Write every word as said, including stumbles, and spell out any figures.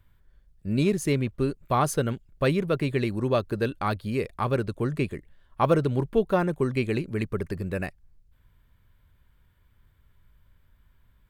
நீர் சேமிப்பு, பாசனம், பயிர் வகைகளை உருவாக்குதல் ஆகிய அவரது கொள்கைகள் அவரது முற்போக்கான கொள்கைகளை வெளிப்படுத்துகின்றன.